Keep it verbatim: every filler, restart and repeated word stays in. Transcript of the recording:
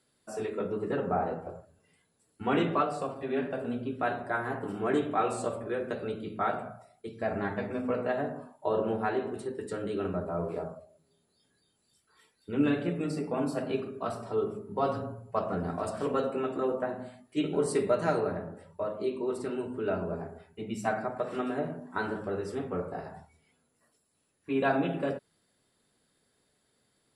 से लेकर दो हजार बारह तक। मणिपाल सॉफ्टवेयर तकनीकी पार्क कहाँ है? तो मणिपाल सॉफ्टवेयर तकनीकी पार्क एक कर्नाटक में पड़ता है और मोहाली पूछे तो चंडीगढ़ बताओगे आप। निम्नलिखित में से कौन सा एक स्थलबद्ध पतन है? स्थलबद्ध का मतलब होता है तीन ओर से बंधा हुआ है और एक ओर से मुंह खुला हुआ है। ये विशाखापट्टनम है, आंध्र प्रदेश में पड़ता है। पिरामिड का